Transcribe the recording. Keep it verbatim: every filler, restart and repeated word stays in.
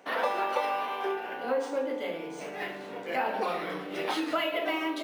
Let's go to days. God, she played the banjo.